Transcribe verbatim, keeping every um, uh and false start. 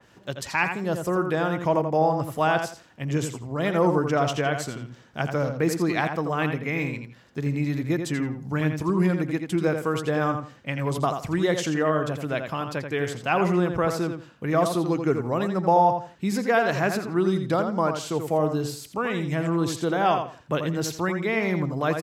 attacking a third down. He caught a ball in the flats and just ran over Josh Jackson at the basically at the line to gain that he needed to get to, ran through him to get to that first down, and it was about three extra yards after that contact there. So that was really impressive, but he also looked good running the ball. He's a guy that hasn't really done much so far this spring. He hasn't really stood out, but in the spring game when the lights